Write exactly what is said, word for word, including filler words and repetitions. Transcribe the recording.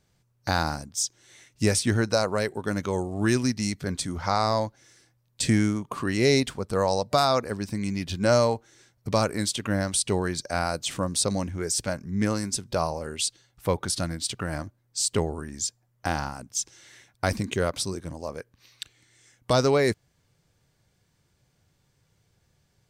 ads. Yes, you heard that right. We're going to go really deep into how to create, what they're all about, everything you need to know about Instagram Stories ads from someone who has spent millions of dollars focused on Instagram Stories ads. I think you're absolutely going to love it. By the way,